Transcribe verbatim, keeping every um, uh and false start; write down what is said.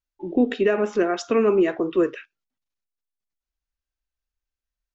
guk irabazle gastronomia kontuetan.